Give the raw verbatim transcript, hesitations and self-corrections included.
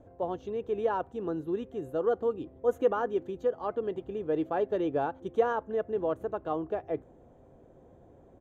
पहुंचने के लिए आपकी मंजूरी की जरूरत होगी। उसके बाद ये फीचर ऑटोमेटिकली वेरीफाई करेगा कि क्या आपने अपने व्हाट्सएप अकाउंट का